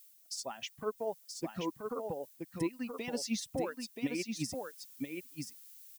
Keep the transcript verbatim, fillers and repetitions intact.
slash purple slash purple. The code Daily purple. Fantasy Sports. Daily Fantasy made Sports easy. made easy.